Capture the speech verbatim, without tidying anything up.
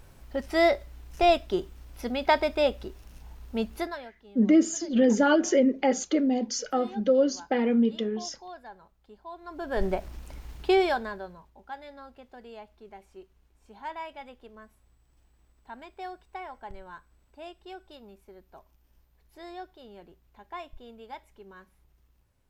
普通、定期、積立定期、みっつの預金を This results in estimates of those parameters. 銀行口座の基本の部分で、給与などのお金の受け取りや引き出し、支払いができます。貯めておきたいお金は定期預金にすると、普通預金より高い金利がつきます。